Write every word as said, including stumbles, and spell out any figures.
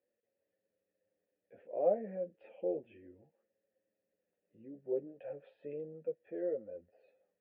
If I had told you, you wouldn't have seen the pyramids.